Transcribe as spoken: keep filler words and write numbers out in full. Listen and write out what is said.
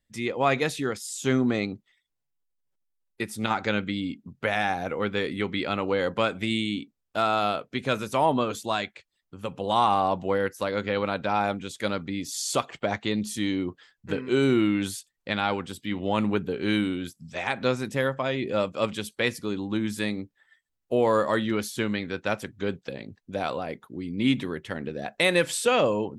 deal. Well, I guess you're assuming it's not going to be bad or that you'll be unaware, but the uh because it's almost like the Blob, where it's like, okay, when I die, I'm just going to be sucked back into the mm. ooze, and I would just be one with the ooze. That doesn't terrify you of, of just basically losing, or are you assuming that that's a good thing, that like we need to return to that? And if so,